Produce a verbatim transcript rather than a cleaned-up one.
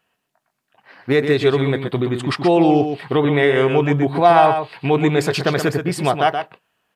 Viete, že robíme túto biblickú školu, robíme modlitbu chvál, modlíme sa, čítame Sväté písmo a tak.